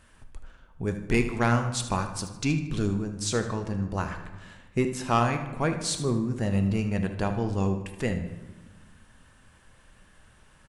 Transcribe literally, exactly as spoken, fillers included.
with big round spots of deep blue encircled in black, its hide quite smooth and ending in a double-lobed fin.